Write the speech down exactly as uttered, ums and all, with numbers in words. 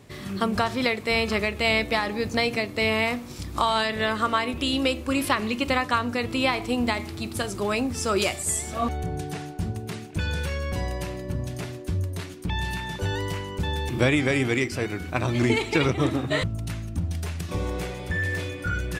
हम काफ़ी लड़ते हैं, झगड़ते हैं, प्यार भी उतना ही करते हैं और हमारी टीम एक पूरी फैमिली की तरह काम करती है। I think that keeps us going, so yes. Very, very, very excited and hungry.